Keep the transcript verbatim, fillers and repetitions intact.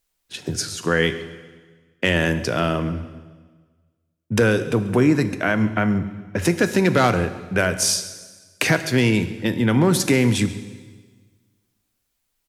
She thinks it's great. And um, the the way that I'm, I'm, I think the thing about it that's kept me, you know, most games you